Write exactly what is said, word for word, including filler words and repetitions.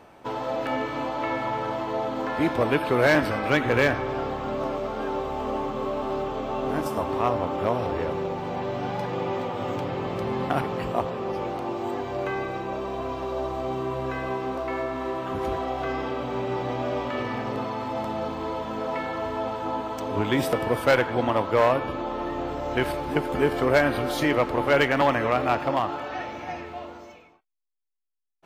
People lift your hands and drink it in. That's the power of God here. My God. Release the prophetic woman of God. Lift, lift, lift your hands and receive a prophetic anointing right now. Come on.